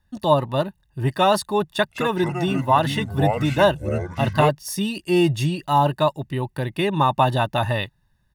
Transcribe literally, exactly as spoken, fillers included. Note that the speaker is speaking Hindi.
तौर पर विकास को चक्रवृद्धि वार्षिक वृद्धि दर अर्थात सी ए जी आर का उपयोग करके मापा जाता है।